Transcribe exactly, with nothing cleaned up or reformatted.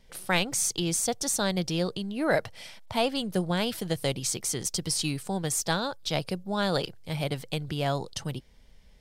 Franks is set to sign a deal in Europe, paving the way for the thirty-sixers to pursue former star Jacob Wiley ahead of N B L twenty.